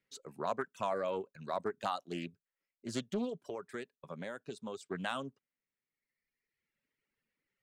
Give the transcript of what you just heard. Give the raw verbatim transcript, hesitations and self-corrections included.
of Robert Caro and Robert Gottlieb is a dual portrait of America's most renowned